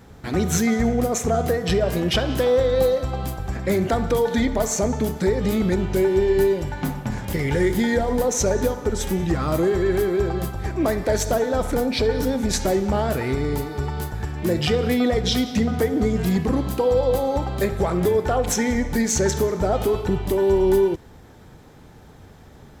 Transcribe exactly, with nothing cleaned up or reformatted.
Anizzi una strategia vincente e intanto ti passano tutte di mente. Ti leghi alla sedia per studiare, ma in testa hai la francese vista in mare. Leggi e rileggi, ti impegni di brutto e quando t'alzi ti sei scordato tutto.